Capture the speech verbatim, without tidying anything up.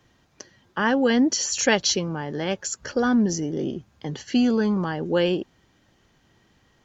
I went stretching my legs clumsily and feeling my way